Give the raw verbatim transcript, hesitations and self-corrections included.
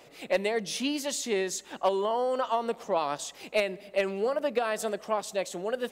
And there Jesus is alone on the cross. And, and one of the guys on the cross next to him, one of the